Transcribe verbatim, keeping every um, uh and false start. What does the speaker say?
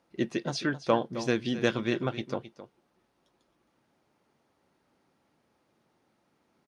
était insultant vis-à-vis d'Hervé Mariton.